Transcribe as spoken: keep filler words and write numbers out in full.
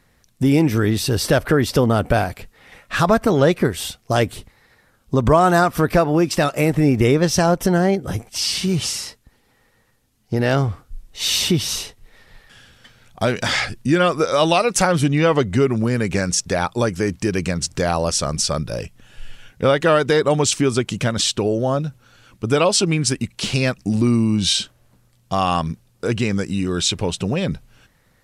the injuries. Uh, Steph Curry's still not back. How about the Lakers? Like, LeBron out for a couple weeks now. Anthony Davis out tonight. Like, jeez. You know? Sheesh. I, you know, a lot of times when you have a good win against da- like they did against Dallas on Sunday, you're like, all right, it almost feels like you kind of stole one. But that also means that you can't lose um, a game that you were supposed to win.